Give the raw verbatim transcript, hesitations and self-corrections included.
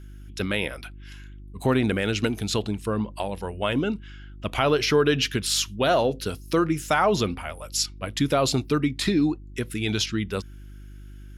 demand. According to management consulting firm Oliver Wyman, the pilot shortage could swell to thirty thousand pilots by two thousand thirty-two if the industry doesn't